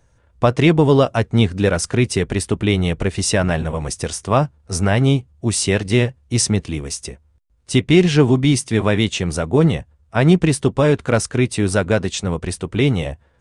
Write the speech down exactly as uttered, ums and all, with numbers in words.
потребовала от них для раскрытия преступления профессионального мастерства, знаний, усердия и сметливости. Теперь же в убийстве в овечьем загоне они приступают к раскрытию загадочного преступления,